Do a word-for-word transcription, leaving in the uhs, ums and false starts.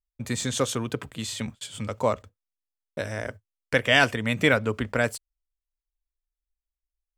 in senso assoluto è pochissimo, se sono d'accordo. Eh, perché altrimenti raddoppi il prezzo.